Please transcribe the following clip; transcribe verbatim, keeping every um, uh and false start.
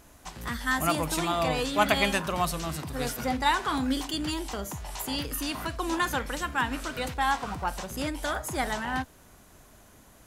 Ajá, un sí, estuvo increíble. ¿Cuánta gente entró más o menos a tu fiesta? Pues entraron como mil quinientos. Sí, sí, fue como una sorpresa para mí porque yo esperaba como cuatrocientos y a la verdad